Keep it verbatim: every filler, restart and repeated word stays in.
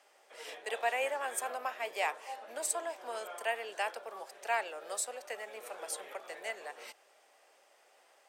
Pero para ir avanzando más allá, no solo es mostrar el dato por mostrarlo, no solo es tener la información por tenerla,